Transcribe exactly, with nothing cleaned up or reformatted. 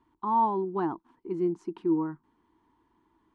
All wealth is insecure.